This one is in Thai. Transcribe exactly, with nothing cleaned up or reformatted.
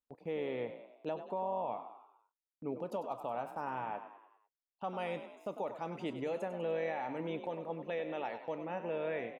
โอเคแล้วก็หนูก็จบอักษรศาสตร์ทำไมสะกดคำผิดเยอะจังเลยอ่ะมันมีคนคอมเพลนมาหลายคนมากเลย